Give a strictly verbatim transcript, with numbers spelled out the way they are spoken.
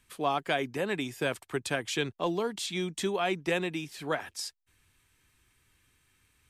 Flock Identity Theft Protection alerts you to identity threats.